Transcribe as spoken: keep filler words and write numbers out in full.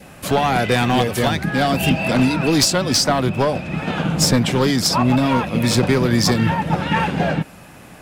Flyer down yeah, either down. flank. Yeah, I think, I mean, well, he certainly started well centrally. We know of his abilities in